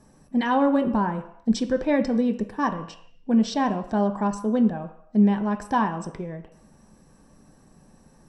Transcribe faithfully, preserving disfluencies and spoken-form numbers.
An hour went by, and she prepared to leave the cottage, when a shadow fell across the window, and Matlock Styles appeared.